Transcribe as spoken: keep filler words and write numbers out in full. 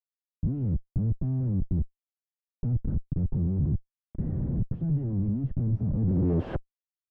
Všade uvidíš, kam sa obzrieš.